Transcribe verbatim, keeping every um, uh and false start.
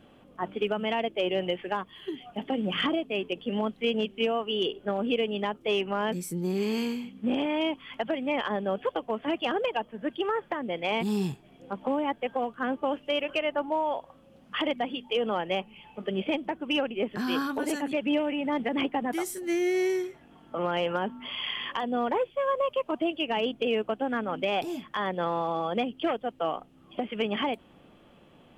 散りばめられているんですが、やっぱりね晴れていて気持ちいい日曜日のお昼になっていますですね。ねやっぱりねあのちょっとこう最近雨が続きましたんでね、ねまあ、こうやってこう乾燥しているけれども晴れた日っていうのはね本当に洗濯日和ですし、お出かけ日和なんじゃないかなとですね思います。あの来週はね結構天気がいいっていうことなので、あのー、ね今日ちょっと久しぶりに晴れ